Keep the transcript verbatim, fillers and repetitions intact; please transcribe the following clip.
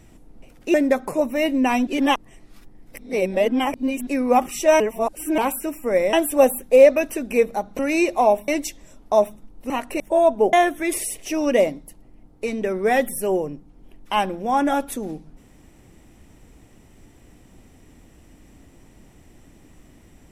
In the COVID nineteen pandemic, eruption of NASA France was able to give a pre-offage of four books every student in the red zone and one or two